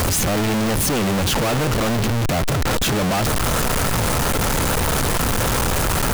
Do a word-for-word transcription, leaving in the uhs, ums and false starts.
sarà l'eliminazione di una squadra per ogni puntata, sulla base